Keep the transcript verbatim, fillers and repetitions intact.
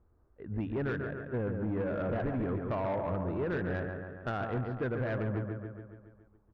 the internet, uh, the uh, video call on the internet, uh, instead of having to